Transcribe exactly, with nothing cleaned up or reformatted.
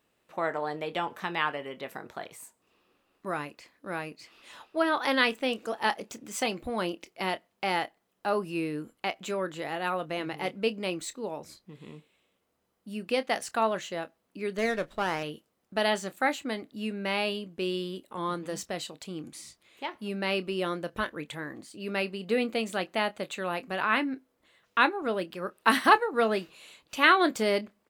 portal and they don't come out at a different place. Right, right. Well, and I think uh, to the same point at, at O U, at Georgia, at Alabama, mm-hmm. at big name schools, mm-hmm. you get that scholarship, you're there to play, but as a freshman, you may be on the special teams. Yeah. You may be on the punt returns. You may be doing things like that that you're like, but I'm I'm a really I'm a really talented